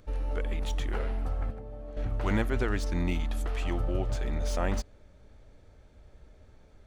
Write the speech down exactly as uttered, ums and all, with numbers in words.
but H two O. Whenever there is the need for pure water in the science